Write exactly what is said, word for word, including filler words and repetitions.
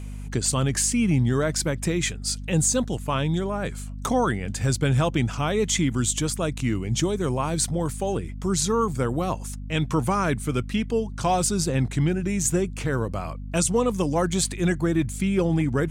Focus on exceeding your expectations and simplifying your life. Corient has been helping high achievers just like you enjoy their lives more fully, preserve their wealth, and provide for the people, causes, and communities they care about. As one of the largest integrated fee-only